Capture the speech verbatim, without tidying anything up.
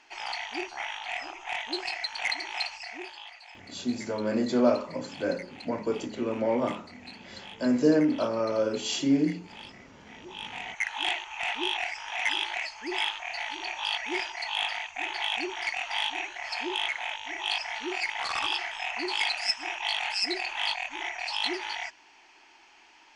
She's the manager lah of that one particular mall lah. And then uh, she